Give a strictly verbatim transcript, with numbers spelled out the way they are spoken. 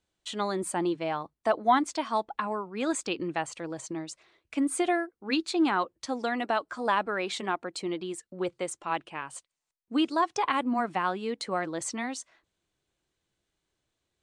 in Sunnyvale that wants to help our real estate investor listeners consider reaching out to learn about collaboration opportunities with this podcast. We'd love to add more value to our listeners